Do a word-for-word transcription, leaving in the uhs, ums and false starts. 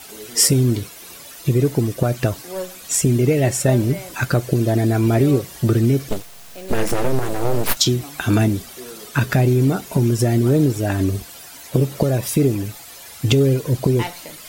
Sindi ebiro kumukwataho Cinderella Sanyu akakundana na Mario Brunetti Mazaro mwana w'omufuki Amani akarima omuzaani w'emizaano orukukora firimu Joel Okuyo